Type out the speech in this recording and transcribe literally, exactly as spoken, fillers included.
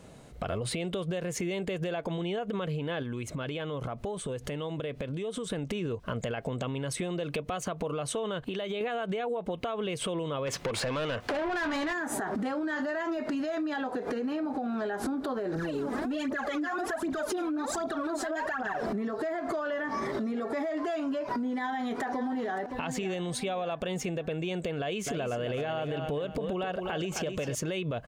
Para los cientos de residentes de la comunidad marginal Luis Mariano Raposo, este nombre perdió su sentido ante la contaminación del que pasa por la zona y la llegada de agua potable solo una vez por semana. Es una amenaza de una gran epidemia lo que tenemos con el asunto del río. Mientras tengamos esa situación, nosotros no se va a acabar ni lo que es el cólera, ni lo que es el dengue, ni nada en esta comunidad. Así denunciaba la prensa independiente en la isla la delegada del Poder Popular Alicia Pérez Leiva,